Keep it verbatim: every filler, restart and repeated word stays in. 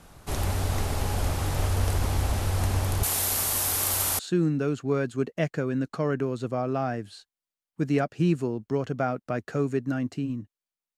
Soon those words would echo in the corridors of our lives, with the upheaval brought about by COVID nineteen.